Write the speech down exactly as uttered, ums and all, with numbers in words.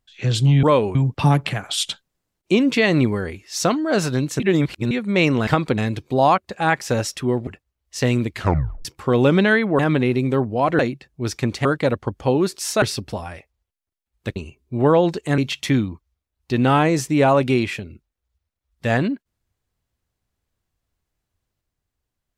his new Road podcast. In January, some residents in the mainland company blocked access to a road, saying the company's preliminary work emanating their water site was contaminated at a proposed sewer supply. The company, World N H two, denies the allegation. Then,